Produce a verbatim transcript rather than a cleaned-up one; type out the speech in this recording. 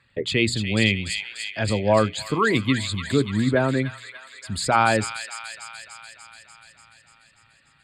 chasing wings as a large three. It gives you some good rebounding, some size.